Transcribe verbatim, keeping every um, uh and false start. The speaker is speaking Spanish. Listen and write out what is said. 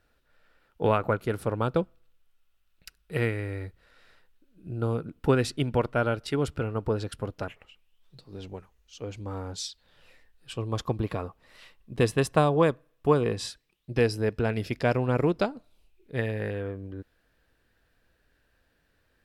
o a cualquier formato. Eh, no puedes importar archivos, pero no puedes exportarlos. Entonces, bueno, eso es más, eso es más complicado. Desde esta web puedes desde planificar una ruta, eh,